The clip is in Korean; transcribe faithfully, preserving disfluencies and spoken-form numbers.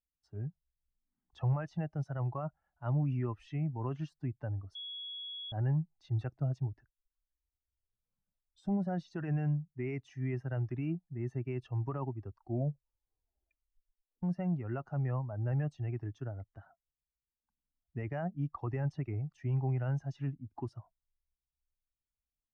정말 친했던 사람과 아무 이유 없이 멀어질 수도 있다는 것을 나는 짐작도 하지 못했다. 스무 살 시절에는 내 주위의 사람들이 내 세계의 전부라고 믿었고 평생 연락하며 만나며 지내게 될 줄 알았다. 내가 이 거대한 책의 주인공이라는 사실을 잊고서